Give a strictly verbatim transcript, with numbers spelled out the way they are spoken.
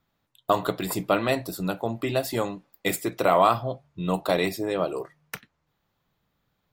Aunque principalmente es una compilación, este trabajo no carece de valor.